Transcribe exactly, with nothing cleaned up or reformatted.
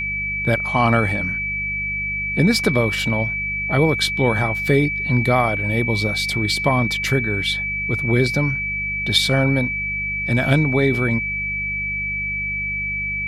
that honor Him. In this devotional, I will explore how faith in God enables us to respond to triggers with wisdom, discernment, and unwavering